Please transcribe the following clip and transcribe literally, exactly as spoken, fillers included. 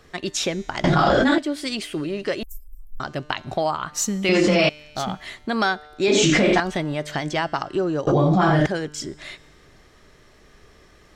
一千版好了，那就是一属于一个一的版画，是对不对啊、呃？那么也许可以当成你的传家宝，又有文化的特质。